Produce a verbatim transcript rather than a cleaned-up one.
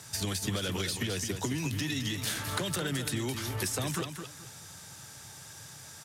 saison estivale à Bressuire et ses communes déléguées. Quant à la météo, c'est simple.